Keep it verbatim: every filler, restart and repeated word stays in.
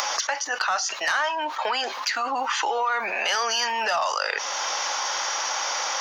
expected to cost nine point two four million dollars.